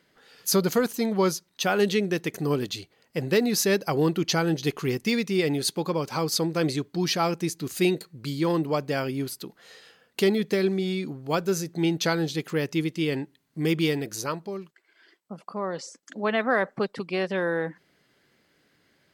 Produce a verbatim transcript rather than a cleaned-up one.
So the first thing was challenging the technology. And then you said, I want to challenge the creativity. And you spoke about how sometimes you push artists to think beyond what they are used to. Can you tell me, what does it mean, challenge the creativity, and maybe an example? Of course. Whenever I put together